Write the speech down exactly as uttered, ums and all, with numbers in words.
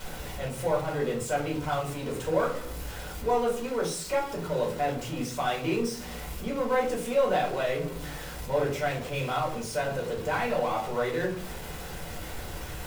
and four hundred seventy pound-feet of torque? Well, if you were skeptical of M T's findings, you were right to feel that way. Motor Trend came out and said that the dyno operator